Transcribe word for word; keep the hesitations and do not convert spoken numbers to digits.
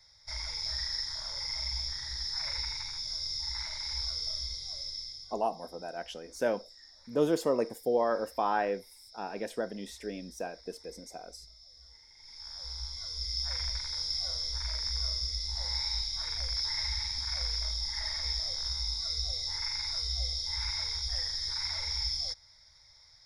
A lot more for that, actually. So those are sort of like the four or five, uh, I guess, revenue streams that this business has.